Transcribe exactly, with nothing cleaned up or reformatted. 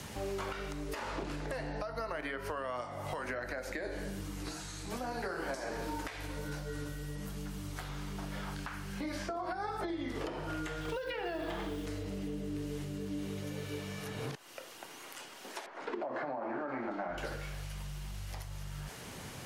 Hey, I've got an idea for a horn jackass skit. Slenderhead. He's so happy! Look at him! Oh, come on, you're ruining the magic.